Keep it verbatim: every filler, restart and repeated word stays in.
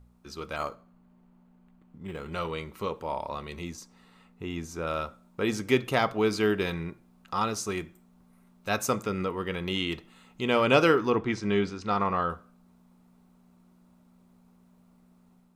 without, you know, knowing football. I mean, he's he's uh, but he's a good cap wizard, and honestly, that's something that we're going to need. You know, another little piece of news that's not on our